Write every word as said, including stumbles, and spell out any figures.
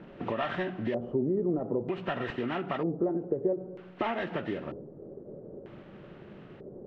El coraje de asumir una propuesta regional para un plan especial para esta tierra.